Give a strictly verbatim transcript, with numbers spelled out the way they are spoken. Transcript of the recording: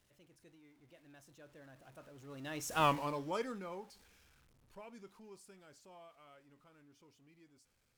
I think it's good that you're, you're getting the message out there, and I, th- I thought that was really nice. Um, on a lighter note, probably the coolest thing I saw, uh, you know, kind of on your social media this